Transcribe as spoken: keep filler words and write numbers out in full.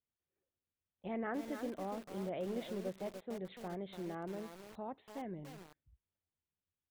Er nannte den Ort in der englischen Übersetzung des spanischen Namens Port Famine.